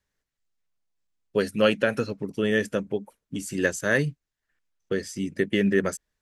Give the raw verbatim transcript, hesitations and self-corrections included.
pues no hay tantas oportunidades tampoco. Y si las hay, pues sí te piden demasiado.